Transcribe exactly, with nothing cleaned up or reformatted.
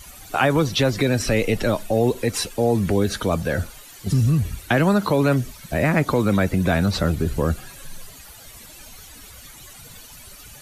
I was just gonna say it. Uh, all it's old boys club there. Mm-hmm. I don't want to call them. Yeah, I called them. I think dinosaurs before.